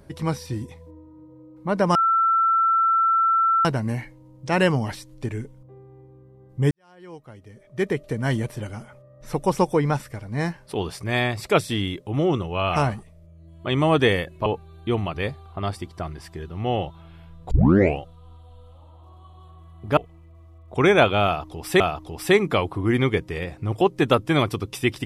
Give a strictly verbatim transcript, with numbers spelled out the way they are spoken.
できますし、まだまだね、誰もが知ってるメジャー妖怪で出てきてない奴らがそこそこいますからね。そうですね。しかし思うのは、はい、まあ、今までパオよんまで話してきたんですけれども、こがこれらがこう戦火をくぐり抜けて残ってたっていうのがちょっと奇跡的